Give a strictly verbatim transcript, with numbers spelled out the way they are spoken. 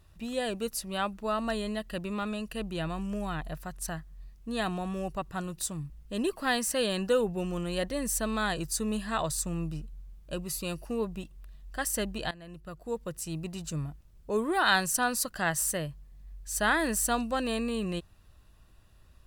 bia ebetumi aboa ama yenya ka bi ma menka bi amamu a efata ni amamu papa no tum. Eni kwan se yende ubomu no yede nsem a etumi ha osom bi, abusuankuo bi, kasa bi ananipakuo poti bi di dwuma. Owura ansan so ka se, saa nsem bone ni ne